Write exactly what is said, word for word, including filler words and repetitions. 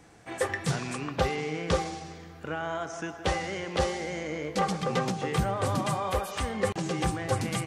अंधेरे रास्ते में मुझे रोशनी सी में